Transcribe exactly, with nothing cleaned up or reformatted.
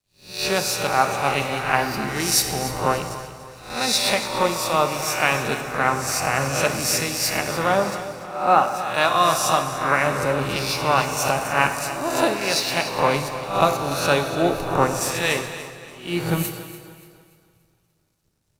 Just about having a handy respawn point. Most checkpoints are the standard ground stands that you see scattered around, but there are some grander looking shrines that act not only as checkpoints, but also warp points too. You can